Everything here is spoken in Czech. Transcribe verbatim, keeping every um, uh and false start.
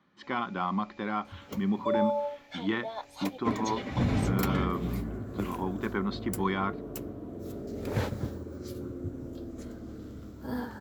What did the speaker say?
dáma, která mimochodem je u toho, toho u té pevnosti Boyard.